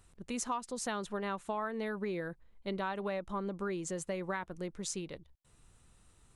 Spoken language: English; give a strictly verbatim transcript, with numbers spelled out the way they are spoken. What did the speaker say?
But these hostile sounds were now far in their rear and died away upon the breeze as they rapidly proceeded.